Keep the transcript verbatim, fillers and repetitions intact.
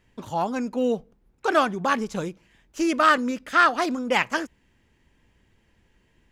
ขอเงินกูก็นอนอยู่บ้านเฉยๆที่บ้านมีข้าวให้มึงแดกทั้ง